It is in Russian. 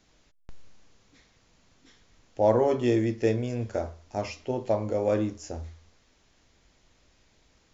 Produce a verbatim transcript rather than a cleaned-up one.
пародия витаминка а что там говорится